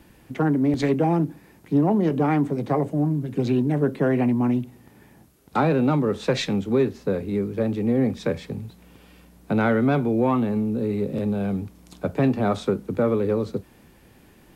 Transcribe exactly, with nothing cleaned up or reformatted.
He turned to me and said, Don, can you loan me a dime for the telephone? Because he never carried any money. I had a number of sessions with uh, Hughes, engineering sessions, and I remember one in, the, in um, a penthouse at the Beverly Hills.